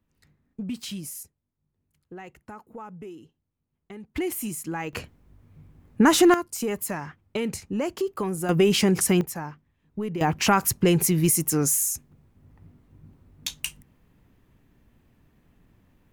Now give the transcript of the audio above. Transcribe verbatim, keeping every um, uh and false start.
beaches like Takwa Bay, and places like National Theatre and Lekki Conservation Centre wey dey attract plenty visitors.